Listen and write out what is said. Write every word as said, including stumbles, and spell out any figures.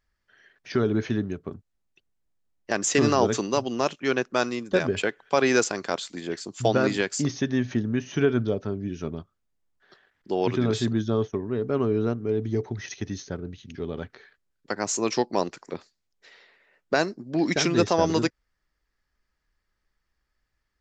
Şöyle bir film yapın. Yani senin Sonuç olarak altında bunlar yönetmenliğini de tabii yapacak. Parayı da sen karşılayacaksın, ben fonlayacaksın. istediğim filmi sürerim zaten vizyona. Doğru Bütün her şey diyorsun. bizden soruluyor. Ben o yüzden böyle bir yapım şirketi isterdim ikinci olarak. Bak aslında çok mantıklı. Ben bu Sen üçünü ne de isterdin? tamamladık.